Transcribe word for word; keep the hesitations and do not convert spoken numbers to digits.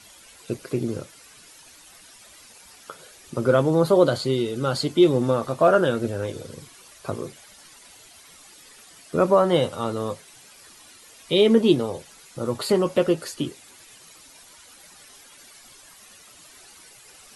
スペック的には。まあ、グラボもそうだし、まあ シーピーユー もまあ関わらないわけじゃないよね。多分。グラボはね、あの、エーエムディー の ろくせんろっぴゃくエックスティー。